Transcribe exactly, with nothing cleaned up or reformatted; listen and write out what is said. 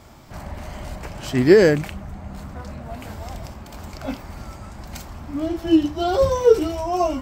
She did. Mindy, no,